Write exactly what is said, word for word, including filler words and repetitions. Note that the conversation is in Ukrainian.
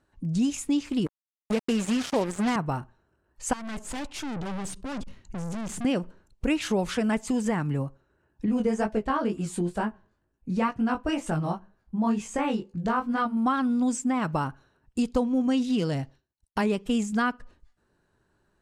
дійсний хліб, який зійшов з неба. Саме це чудо Господь здійснив, прийшовши на цю землю. Люди запитали Ісуса, як написано, Мойсей дав нам манну з неба, і тому ми їли. А який знак